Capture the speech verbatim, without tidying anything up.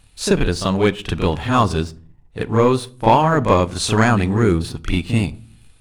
precipitous on which to build houses, it rose far above the surrounding roofs of Peking.